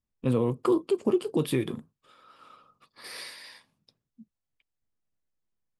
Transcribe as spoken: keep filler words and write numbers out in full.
いや、だからここれ結構強いと思う。